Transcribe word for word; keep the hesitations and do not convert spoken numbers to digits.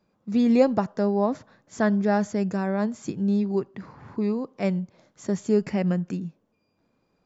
William Butterworth Sandrasegaran Sidney Woodhull and Cecil Clementi